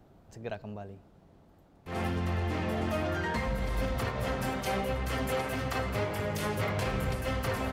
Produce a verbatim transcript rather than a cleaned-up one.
segera kembali.